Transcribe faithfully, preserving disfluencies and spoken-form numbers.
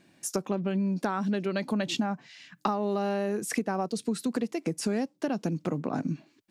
takhle vlní táhne do nekonečna, ale schytává to spoustu kritiky. Co je teda ten problém?